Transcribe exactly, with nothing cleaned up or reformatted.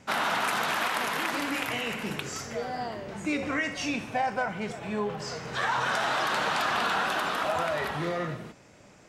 In the eighties, yes. Did Richie feather his pubes? All right, you're